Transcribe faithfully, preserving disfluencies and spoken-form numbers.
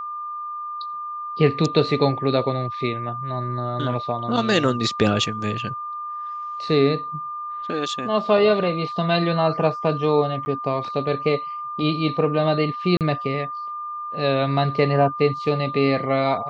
Che il tutto si concluda con un film, non, non Mm. lo so, A me non non... dispiace invece. Sì? Sì, sì. Non lo so, io avrei visto meglio un'altra stagione piuttosto, perché i- il problema del film è che eh, mantiene l'attenzione per